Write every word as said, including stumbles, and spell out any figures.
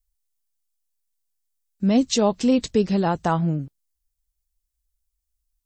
मैं चॉकलेट पिघलाता हूँ।